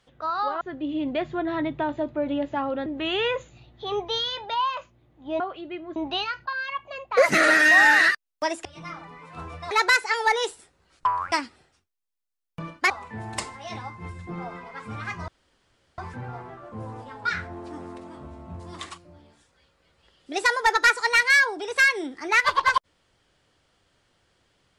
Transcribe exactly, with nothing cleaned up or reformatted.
ko. Wow, sabihin, bes, one hundred thousand per day sahuran, bes? Hindi, bes. Yun, oh, ibig mo. Hindi na pangarap ng tao. Walis kaya na. Labas ang walis. Ka. Bat. Oh, ayan, oh. Oh, labas na lahat, oh. Oh, yan pa. Bilisan mo, ba papasok ang langaw. Bilisan. Ang langaw papasok.